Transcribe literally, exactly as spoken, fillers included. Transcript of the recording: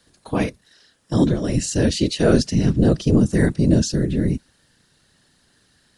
quite elderly, so she chose to have no chemotherapy, no surgery.